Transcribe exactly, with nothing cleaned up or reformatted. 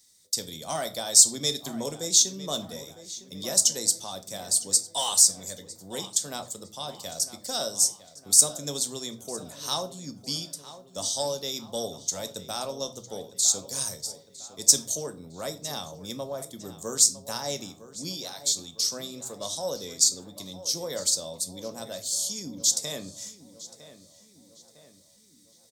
activity. All right, guys, so we made it through Motivation Monday, and yesterday's podcast was awesome. We had a great turnout for the podcast because it was something that was really important. How do you beat the holiday bulge, right? The battle of the bulge. So, guys, it's important. Right now, me and my wife do reverse dieting. We actually train for the holidays so that we can enjoy ourselves and we don't have that huge ten